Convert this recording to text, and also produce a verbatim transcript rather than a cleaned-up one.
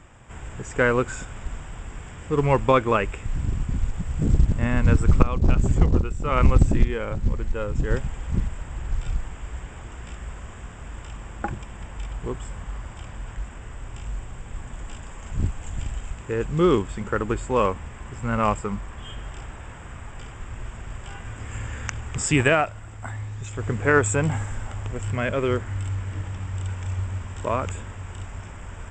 This guy looks a little more bug-like. And as the cloud passes over the sun, let's see uh, what it does here. Whoops. It moves incredibly slow. Isn't that awesome? We'll see that just for comparison with my other spot.